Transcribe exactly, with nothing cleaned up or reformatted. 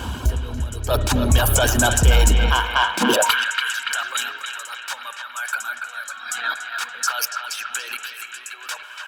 Meu mano, tatu minha frase na pele. Ah, ah, já ela toma pra marca na garra. Um caso de pele que